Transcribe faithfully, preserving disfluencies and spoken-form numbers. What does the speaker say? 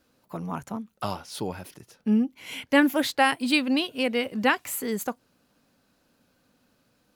Stockholm Marathon. Ja, ah, så häftigt. Mm. Den första juni är det dags i Stockholm.